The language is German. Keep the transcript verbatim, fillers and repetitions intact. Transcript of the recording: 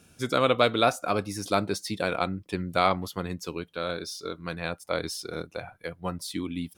jetzt einfach dabei belassen, aber dieses Land, das zieht einen an, Tim, da muss man hin zurück, da ist äh, mein Herz, da ist äh, der, once you leave